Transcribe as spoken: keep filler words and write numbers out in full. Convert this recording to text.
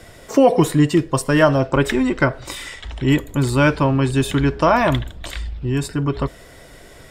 Фокус летит постоянно от противника. И из-за этого мы здесь улетаем. Если бы так...